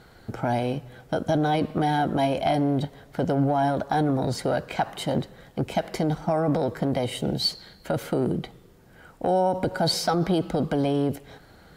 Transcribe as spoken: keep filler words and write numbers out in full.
Pray that the nightmare may end for the wild animals who are captured and kept in horrible conditions for food, or because some people believe